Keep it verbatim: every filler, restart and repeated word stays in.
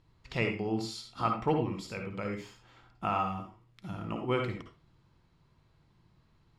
cables had problems. They were both uh, uh, not working.